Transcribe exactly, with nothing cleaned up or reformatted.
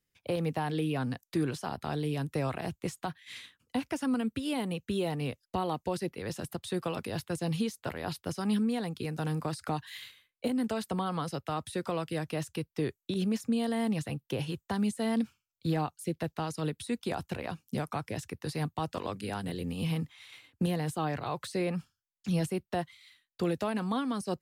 ei mitään liian tylsää tai liian teoreettista. Ehkä semmoinen pieni, pieni pala positiivisesta psykologiasta ja sen historiasta. Se on ihan mielenkiintoinen, koska ennen toista maailmansotaa psykologia keskittyi ihmismieleen ja sen kehittämiseen. Ja sitten taas oli psykiatria, joka keskittyi siihen patologiaan, eli niihin mielen sairauksiin. Ja sitten tuli toinen maailmansota